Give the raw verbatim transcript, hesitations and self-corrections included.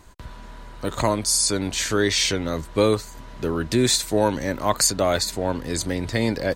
The concentration of both the reduced form and oxidized form is maintained at